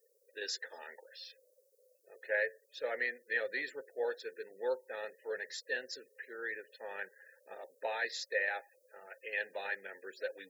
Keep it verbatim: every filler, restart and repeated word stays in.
this Congress. Okay? So, I mean, you know, these reports have been worked on for an extensive period of time uh, by staff uh, and by members that we